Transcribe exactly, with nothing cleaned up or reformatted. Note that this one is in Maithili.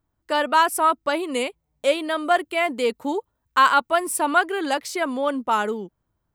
करबासँ पहिने एहि नम्बरकेँ देखू आ अपन समग्र लक्ष्य मोन पाडू।